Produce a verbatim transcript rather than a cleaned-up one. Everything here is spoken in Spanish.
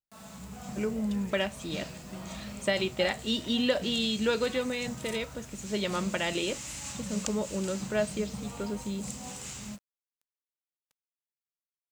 Un brasier. O sea, literal. Y, y, lo, y luego yo me enteré pues que eso se llaman bralets, que son como unos brasiercitos así